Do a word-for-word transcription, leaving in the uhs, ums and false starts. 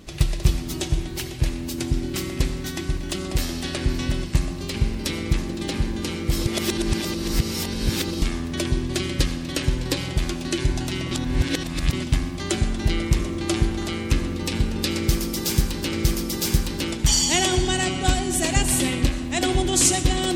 Era uma, era dois, era cem. Era um mundo chegando.